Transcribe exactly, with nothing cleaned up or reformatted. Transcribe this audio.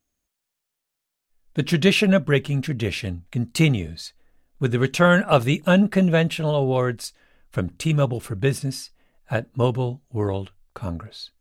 The tradition of breaking tradition continues with the return of the unconventional awards from T-Mobile for Business at Mobile World Congress.